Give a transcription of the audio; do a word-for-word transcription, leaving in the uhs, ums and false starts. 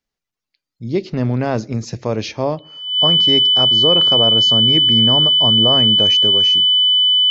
یک نمونه از این سفارشها آنکه یک ابزار خبررسانی بینام آنلاین داشته باشید.